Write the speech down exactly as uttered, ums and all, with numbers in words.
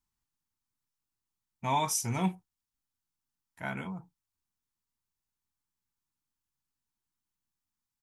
Nossa, não? Caramba.